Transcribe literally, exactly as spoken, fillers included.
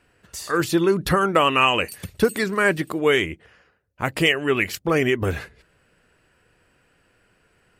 Ursulou turned on Ollie, took his magic away. I can't really explain it, but